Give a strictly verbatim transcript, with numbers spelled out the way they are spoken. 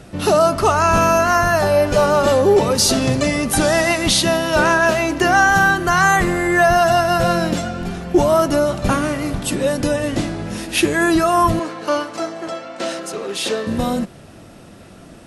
和快乐，我是你最深爱的男人，我的爱绝对是永恒，做什么